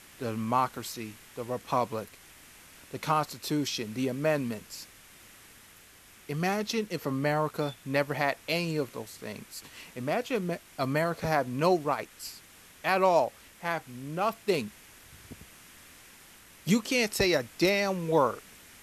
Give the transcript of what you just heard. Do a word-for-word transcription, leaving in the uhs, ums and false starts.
the democracy, the republic, the Constitution, the amendments. Imagine if America never had any of those things. Imagine America have no rights at all, have nothing. You can't say a damn word.